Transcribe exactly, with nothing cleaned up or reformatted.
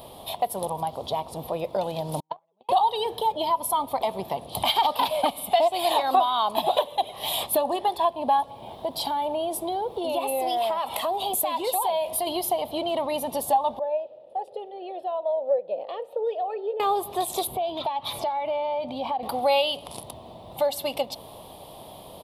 That's a little Michael Jackson for you early in the morning. The older you get, you have a song for everything. Okay, especially when you're a mom. So we've been talking about the Chinese New Year. Yes, we have. Kung Hei so you say, So you say if you need a reason to celebrate, let's do New Year's all over again. Absolutely. Or, you know, let's just say you got started, you had a great first week of